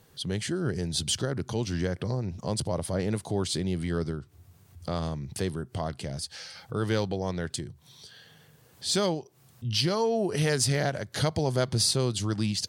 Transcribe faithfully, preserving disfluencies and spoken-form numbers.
So make sure and subscribe to Culture Jacked on, on Spotify. And, of course, any of your other um, favorite podcasts are available on there, too. So Joe has had a couple of episodes released